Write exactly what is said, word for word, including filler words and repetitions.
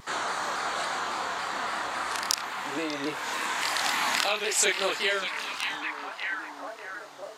the other signal here.